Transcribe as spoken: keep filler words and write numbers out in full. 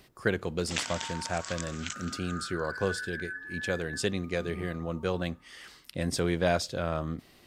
critical business functions happen in, in teams who are close to each other and sitting together here in one building. And so we've asked um,